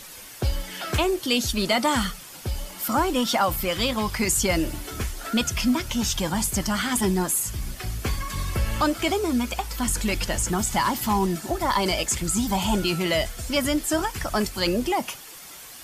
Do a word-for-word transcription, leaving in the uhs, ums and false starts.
Endlich wieder da. Freu dich auf Ferrero-Küsschen mit knackig gerösteter Haselnuss. Und gewinne mit etwas Glück das neueste iPhone oder eine exklusive Handyhülle. Wir sind zurück und bringen Glück.